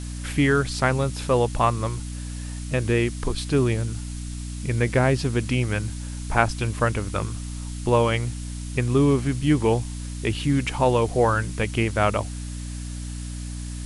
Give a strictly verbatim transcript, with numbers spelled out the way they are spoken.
Fear, silence fell upon them, and a postilion, in the guise of a demon, passed in front of them, blowing, in lieu of a bugle, a huge hollow horn that gave out a